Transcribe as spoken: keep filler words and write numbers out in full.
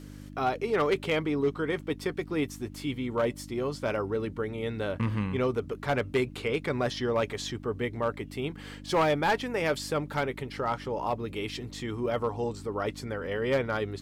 Uh, you know, it can be lucrative, but typically it's the T V rights deals that are really bringing in the, mm-hmm. you know, the b- kind of big cake, unless you're like a super big market team. So I imagine they have some kind of contractual obligation to whoever holds the rights in their area, and I'm